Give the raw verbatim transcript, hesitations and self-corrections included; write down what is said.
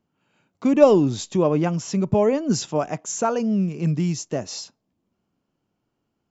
Kudos to our young Singaporeans for excelling in these tests.